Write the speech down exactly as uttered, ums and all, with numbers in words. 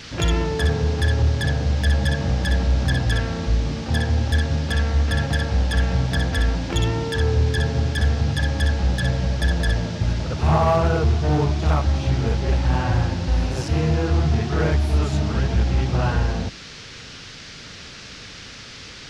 The pot of pork chop you left behind has given me breakfast and rendered me blind.